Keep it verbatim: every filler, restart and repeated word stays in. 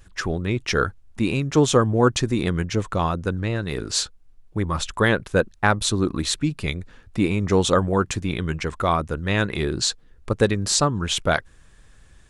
spiritual nature, the angels are more to the image of God than man is. We must grant that, absolutely speaking, the angels are more to the image of God than man is, but that in some respect